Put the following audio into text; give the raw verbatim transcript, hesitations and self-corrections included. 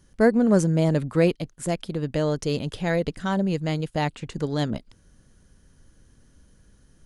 Bergman was a man of great executive ability and carried economy of manufacture to the limit.